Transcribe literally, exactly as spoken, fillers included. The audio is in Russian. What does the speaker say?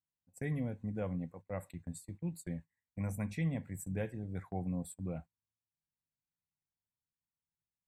оценивает недавние поправки к Конституции и назначение Председателя Верховного Суда.